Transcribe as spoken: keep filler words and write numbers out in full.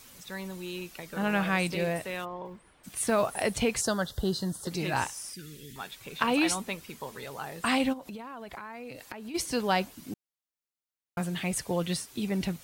during the week. I go I don't to know how you do it. Sales. So it takes so much patience to it do takes that. So much patience. I, used, I don't think people realize. I don't. Yeah. Like I, I used to like, when I was in high school, just even to